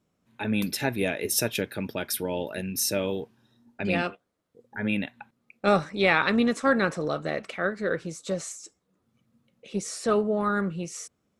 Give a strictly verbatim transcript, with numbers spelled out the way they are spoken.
I mean, Tevye is such a complex role, and so, I mean, yep. I mean, oh yeah, I mean, it's hard not to love that character. He's just, he's so warm. He's